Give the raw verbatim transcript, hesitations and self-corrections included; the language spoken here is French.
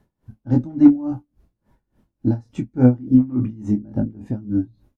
Répondez-moi. La stupeur immobilisait madame de Ferneuse.